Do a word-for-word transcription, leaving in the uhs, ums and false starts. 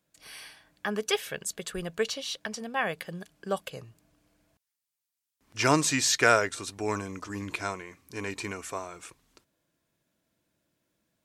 and the difference between a British and an American lock-in. John C. Skaggs was born in Greene County in eighteen oh five.